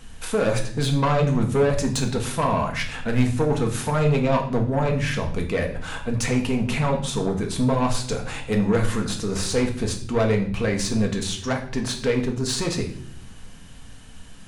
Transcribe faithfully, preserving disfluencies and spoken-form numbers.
First, his mind reverted to Defarge, and he thought of finding out the wine shop again and taking counsel with its master in reference to the safest dwelling place in the distracted state of the city.